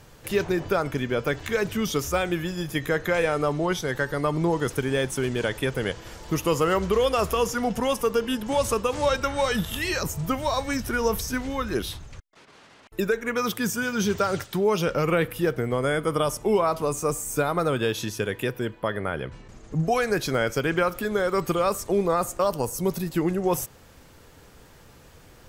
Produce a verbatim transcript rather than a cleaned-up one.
Ракетный танк, ребята. Катюша, сами видите, какая она мощная, как она много стреляет своими ракетами. Ну что, зовем дрона. Осталось ему просто добить босса. Давай, давай. Yes! Два выстрела всего лишь. Итак, ребятушки, следующий танк тоже ракетный, но на этот раз у Атласа самонаводящиеся ракеты. Погнали. Бой начинается, ребятки. На этот раз у нас Атлас. Смотрите, у него